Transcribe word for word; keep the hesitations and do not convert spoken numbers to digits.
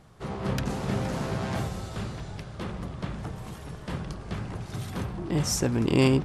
S seventy-eight.